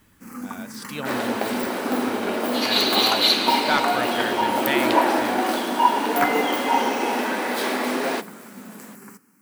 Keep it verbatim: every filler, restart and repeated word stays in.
uh, stealing and rob stockbrokers and banks.